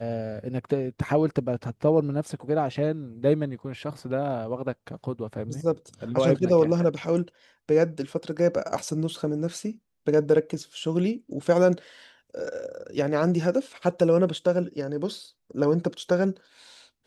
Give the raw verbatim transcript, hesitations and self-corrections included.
آه انك ت- تحاول تبقى تطور من نفسك وكده، عشان دايما يكون الشخص ده واخدك قدوة، فاهمني؟ بالظبط، اللي هو عشان كده ابنك والله يعني. انا بحاول بجد الفتره الجايه ابقى احسن نسخه من نفسي، بجد اركز في شغلي وفعلا آه، يعني عندي هدف. حتى لو انا بشتغل، يعني بص، لو انت بتشتغل